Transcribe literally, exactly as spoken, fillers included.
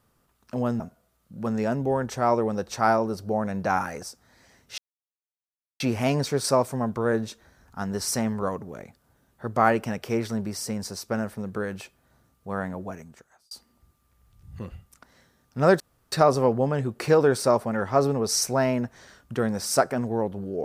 when when the unborn child or when the child is born and dies, she, she hangs herself from a bridge on this same roadway. Her body can occasionally be seen suspended from the bridge wearing a wedding dress. Hmm. Another tells of a woman who killed herself when her husband was slain during the Second World War.